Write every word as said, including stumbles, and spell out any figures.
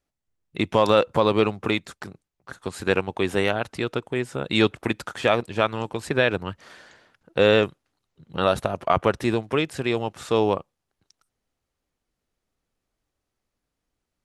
E pode, pode haver um perito que, que considera uma coisa é arte e outra coisa, e outro perito que já, já não a considera, não é? Eh, mas lá está, a partir de um perito seria uma pessoa